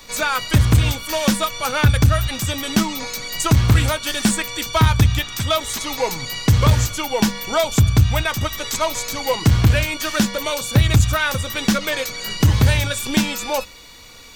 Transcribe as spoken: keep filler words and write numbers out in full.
Dive fifteen floors up behind the curtains in the new. Took three hundred sixty-five to get close to him. Boast to him, roast when I put the toast to him. Dangerous, the most heinous crimes have been committed through painless means, more